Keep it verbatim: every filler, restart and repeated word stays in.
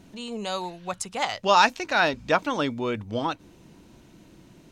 do you know what to get? Well, I think I definitely would want